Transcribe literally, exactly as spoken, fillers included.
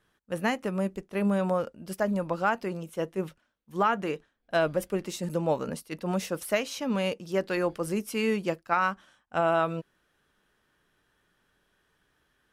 Ви знаєте, ми підтримуємо достатньо багато ініціатив влади без політичних домовленостей, тому що все ще ми є тою опозицією, яка